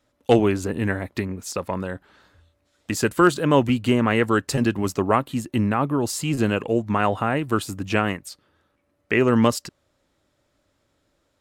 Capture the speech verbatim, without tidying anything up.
always interacting with stuff on there. He said, first M L B game I ever attended was the Rockies' inaugural season at Old Mile High versus the Giants. Baylor must